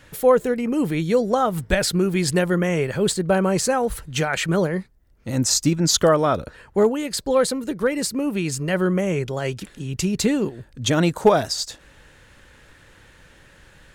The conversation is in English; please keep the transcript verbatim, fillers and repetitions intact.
four thirty Movie, you'll love Best Movies Never Made, hosted by myself, Josh Miller. And Steven Scarlatta. Where we explore some of the greatest movies never made, like E T two. Johnny Quest.